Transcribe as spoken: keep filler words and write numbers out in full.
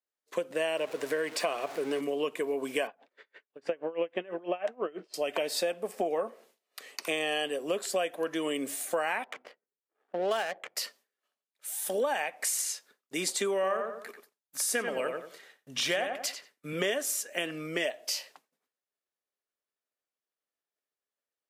put that up at the very top, and then we'll look at what we got. Looks like we're looking at Latin roots, like I said before, and it looks like we're doing fract, flect, flex. These two are similar. Ject, miss, and mit.